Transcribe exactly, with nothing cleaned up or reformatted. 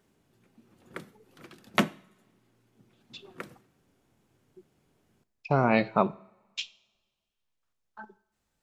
ใช่ครับ